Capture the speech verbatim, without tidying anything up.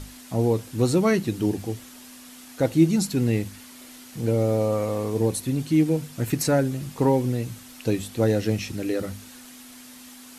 Вот, вызываете дурку, как единственные э, родственники его, официальные, кровные, то есть твоя женщина Лера,